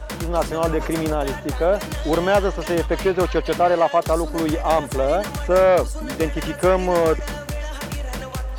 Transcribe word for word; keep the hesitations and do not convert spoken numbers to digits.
Național de Criminalistică. Urmează să se efectueze o cercetare la fața locului amplă, să identificăm